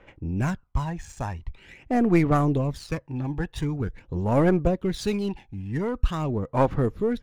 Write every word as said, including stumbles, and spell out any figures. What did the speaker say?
Not by Sight. And we round off set number two with Lauren Becker singing Your Power of her first